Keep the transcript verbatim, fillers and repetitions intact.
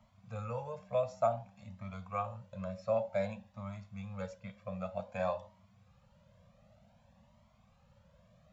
The lower floor sunk into the ground and I saw panicked tourists being rescued from the hotel.